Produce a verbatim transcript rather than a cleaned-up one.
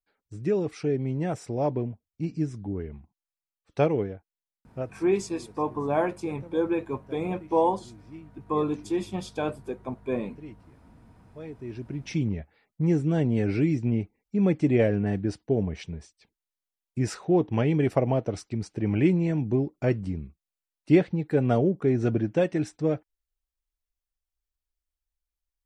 сделавшая меня слабым и изгоем. Второе. Increases popularity in public opinion polls, the politician started a campaign. Третье. По этой же причине незнание жизни и материальная беспомощность. Исход моим реформаторским стремлением был один. Техника, наука, изобретательство